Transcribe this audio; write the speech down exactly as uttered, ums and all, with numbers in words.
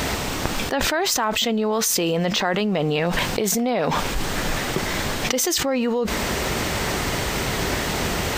The first option you will see in the charting menu is New. This is where you will